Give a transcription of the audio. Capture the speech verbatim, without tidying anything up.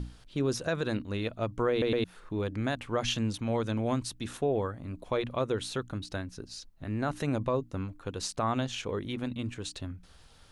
He was evidently a brave who had met Russians more than once before in quite other circumstances, and nothing about them could astonish or even interest him.